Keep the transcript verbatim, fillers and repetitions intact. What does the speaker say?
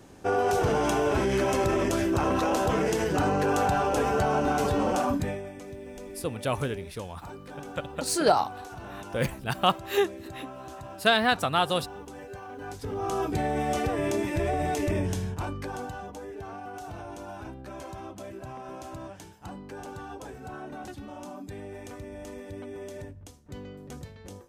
是我们教会的领袖吗？是啊、哦，对。然后虽然他长大之后，